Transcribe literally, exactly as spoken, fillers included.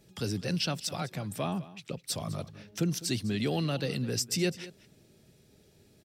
Präsidentschaftswahlkampf war, ich glaube zweihundertfünfzig Millionen hat er investiert.